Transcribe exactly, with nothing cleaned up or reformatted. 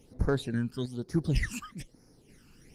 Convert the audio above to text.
person, and those are the two players.